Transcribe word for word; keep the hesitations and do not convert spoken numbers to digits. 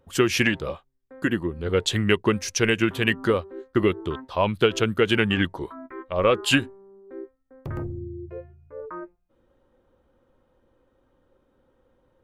독서실이다. 그리고 내가 책 몇 권 추천해 줄 테니까 그것도 다음 달 전까지는 읽고. 알았지?